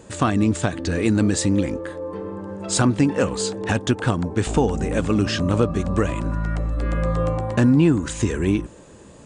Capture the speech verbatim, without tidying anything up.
defining factor in the missing link. Something else had to come before the evolution of a big brain. A new theory